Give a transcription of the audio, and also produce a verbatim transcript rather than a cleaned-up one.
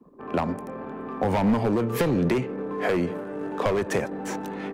land. Og vannet holder veldig høy kvalitet.